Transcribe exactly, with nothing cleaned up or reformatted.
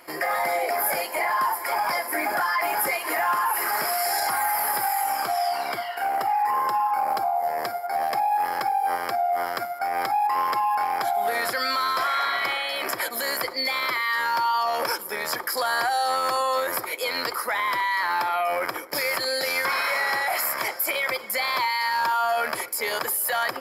Take it off, everybody take it off. Lose your mind, lose it now. Lose your clothes in the crowd. We're delirious, tear it down till the sun